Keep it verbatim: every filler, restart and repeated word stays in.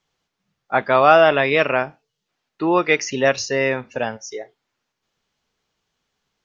Acabada la guerra, tuvo que exiliarse en Francia.